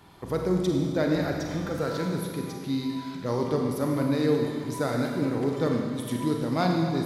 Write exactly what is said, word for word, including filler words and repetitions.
fataucin mutane a cikin kasashen da suke ciki rahoton musamman na yau bisa naɗin rahoton studio tamanin da